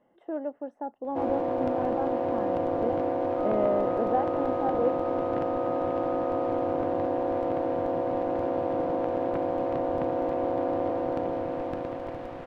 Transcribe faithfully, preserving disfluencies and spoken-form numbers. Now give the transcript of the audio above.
türlü fırsat bulamadığım konulardan bir tanesi. Ee, özellikle mesela web